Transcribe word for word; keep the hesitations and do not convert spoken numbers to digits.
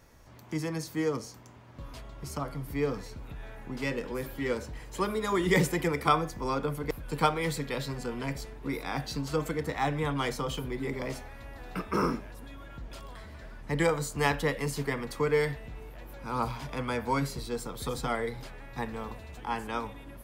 He's in his feels. He's talking feels. We get it, lit feels. So let me know what you guys think in the comments below. Don't forget to comment your suggestions of next reactions. Don't forget to add me on my social media, guys. I do have a Snapchat, Instagram, and Twitter. Uh, and my voice is just, I'm so sorry. I know. I know.